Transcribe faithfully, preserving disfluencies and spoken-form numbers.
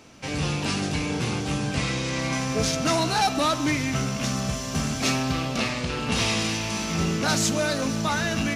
There's no one there but me. That's where you'll find me.